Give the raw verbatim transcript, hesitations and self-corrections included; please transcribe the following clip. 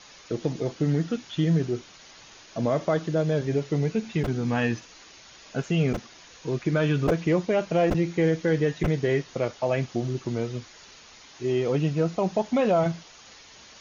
Eu, sou- eu fui muito tímido. A maior parte da minha vida eu fui muito tímido, mas, assim, o, o que me ajudou aqui eu fui atrás de querer perder a timidez pra falar em público mesmo. E hoje em dia eu sou um pouco melhor.